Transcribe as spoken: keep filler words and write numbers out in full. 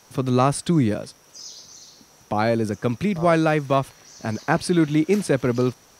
for the last two years. Payal is a complete wildlife buff and absolutely inseparable